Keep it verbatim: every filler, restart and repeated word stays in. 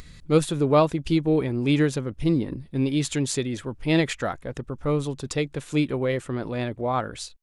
Most of the wealthy people and leaders of opinion in the eastern cities were panic-struck at the proposal to take the fleet away from Atlantic waters.